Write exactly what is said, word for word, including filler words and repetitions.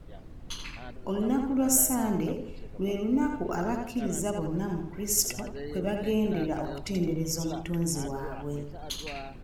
Olunaku lwa Sande lwe lunaku abakkiriza bonna mu Kristo kwe bagendera okutendereza Omutonzi waabwe.